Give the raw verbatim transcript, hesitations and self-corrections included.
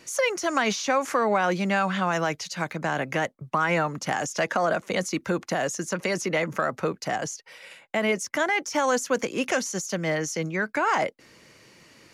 Listening to my show for a while, you know how I like to talk about a gut biome test. I call it a fancy poop test. It's a fancy name for a poop test. And it's going to tell us what the ecosystem is in your gut.